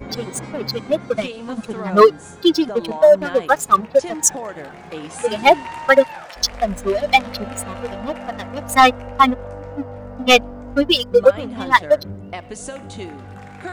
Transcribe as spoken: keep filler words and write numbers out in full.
Trình sẽ phải chuyện hết của Đài Phong truyền Hà Nội. Chương trình của chúng tôi đang được phát sóng trên tần số vê en ét và được trên tần số ép em chín mươi sáu vê en ét và tại website hai mươi. Quý vị cũng có thể nghe lại các